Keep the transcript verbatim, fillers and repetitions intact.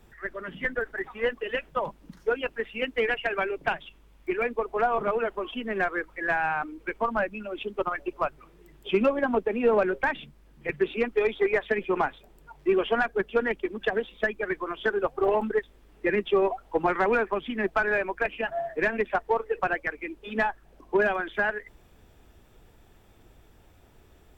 reconociendo al presidente electo, que hoy es presidente gracias al balotaje, que lo ha incorporado Raúl Alfonsín en la, en la reforma de mil novecientos noventa y cuatro. Si no hubiéramos tenido balotaje, el presidente hoy sería Sergio Massa. Digo, son las cuestiones que muchas veces hay que reconocer de los prohombres que han hecho, como el Raúl Alfonsín, el padre de la democracia, grandes aportes para que Argentina pueda avanzar